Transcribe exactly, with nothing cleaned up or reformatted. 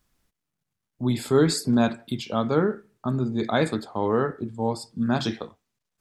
We first met each other under the Eiffel Tower. It was magical.